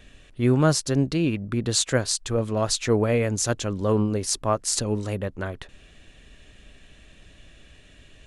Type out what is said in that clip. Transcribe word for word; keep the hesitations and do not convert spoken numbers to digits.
You must indeed be distressed to have lost your way in such a lonely spot so late at night.